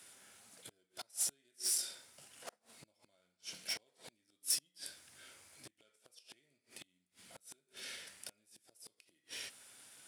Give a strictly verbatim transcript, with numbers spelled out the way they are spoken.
Taste jetzt nochmal schaut, wenn die so zieht und die bleibt fast stehen, die Masse, dann ist sie fast okay.